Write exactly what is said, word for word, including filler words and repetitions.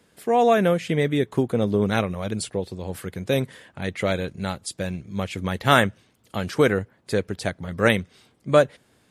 For all I know, she may be a kook and a loon. I don't know. I didn't scroll through the whole freaking thing. I try to not spend much of my time on Twitter to protect my brain. But